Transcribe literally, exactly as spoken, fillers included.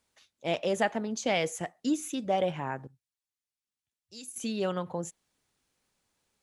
É exatamente essa. "E se der errado? E se eu não cons"